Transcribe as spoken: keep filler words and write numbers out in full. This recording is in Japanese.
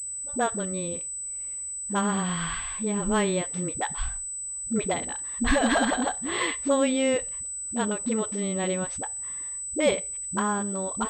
飲んだ後に、ああ、やばいやつ見た。みたいな。そういう、あの、気持ちになりました。で、あの、あ